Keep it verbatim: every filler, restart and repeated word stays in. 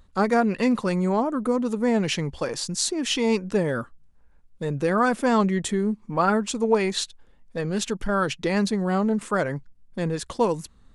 I got an inkling you ought to go to the vanishing place and see if she ain't there. And there I found you two, mired to the waist, and Mister Parrish dancing round and fretting, and his clothes